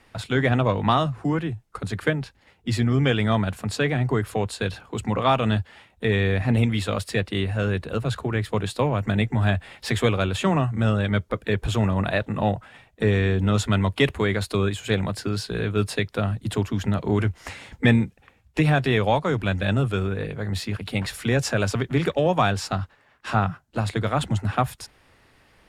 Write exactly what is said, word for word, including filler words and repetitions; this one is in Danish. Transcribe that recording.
Lars Løkke, han var jo meget hurtig, konsekvent i sin udmelding om, at Fonseca, han kunne ikke fortsætte hos Moderaterne. Øh, han henviser også til, at de havde et adfærdskodex, hvor det står, at man ikke må have seksuelle relationer med, med personer under atten år. Øh, noget, som man må gætte på ikke har stået i Socialdemokratiets øh, vedtægter i to tusind og otte. Men det her, det rokker jo blandt andet ved, hvad kan man sige, regeringsflertal. Altså, hvilke overvejelser har Lars Løkke Rasmussen haft?